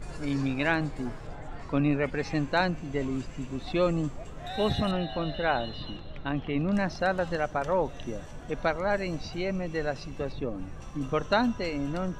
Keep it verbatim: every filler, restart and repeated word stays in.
e i migranti con i rappresentanti delle istituzioni possono incontrarsi anche in una sala della parrocchia e parlare insieme della situazione. L'importante è non